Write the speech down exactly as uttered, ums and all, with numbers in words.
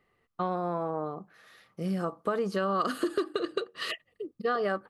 ああ、え、やっぱりじゃあじゃあ、や